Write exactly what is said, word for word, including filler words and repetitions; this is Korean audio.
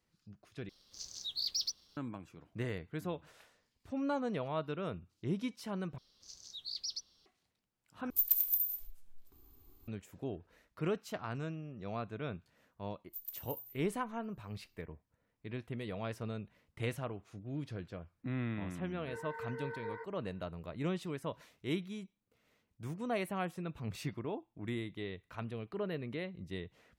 구절이 하는 방식으로. 네, 그래서 음. 폼나는 영화들은 예기치 않는 방... 한 을 주고 그렇지 않은 영화들은 어, 저 예상하는 방식대로. 이를테면 영화에서는 대사로 구구절절 음. 어, 설명해서 감정적인 걸 끌어낸다던가 이런 식으로 해서 애기 누구나 예상할 수 있는 방식으로 우리에게 감정을 끌어내는 게 이제